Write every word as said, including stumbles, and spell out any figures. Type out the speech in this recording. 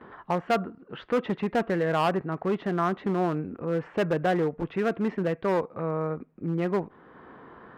Ali sad, što će čitatelj raditi, na koji će način on uh, sebe dalje upućivati, mislim da je to uh, njegov